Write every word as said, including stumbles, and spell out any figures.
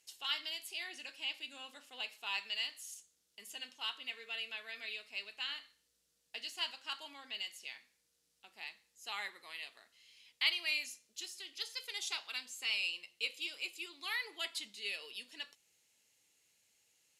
It's five minutes here. Is it okay if we go over for like five minutes? Instead of plopping everybody in my room, are you okay with that? I just have a couple more minutes here. Okay, sorry we're going over. Anyways, just to just to finish up what I'm saying, if you if you learn what to do, you can